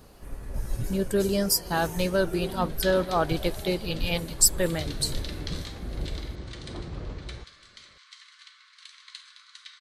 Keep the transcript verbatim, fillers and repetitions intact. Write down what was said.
Neutralinos have never been observed or detected in an experiment.